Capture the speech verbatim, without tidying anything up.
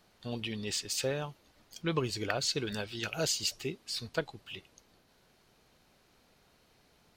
Ondus nécessaires, le brise-glace et le navire assisté sont accouplés.